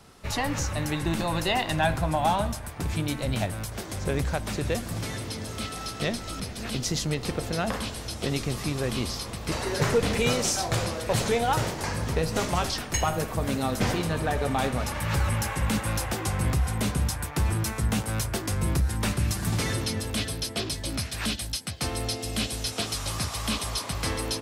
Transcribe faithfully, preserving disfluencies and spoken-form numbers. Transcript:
And we'll do it over there, and I'll come around if you need any help. So we cut to there. Yeah? Incision with the tip of the knife. Then you can feel like this. A good piece of finger. There's not much butter coming out. See, not like a my one.